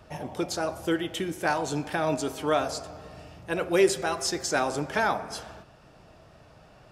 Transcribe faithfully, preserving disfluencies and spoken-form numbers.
and puts out thirty-two thousand pounds of thrust, and it weighs about six thousand pounds.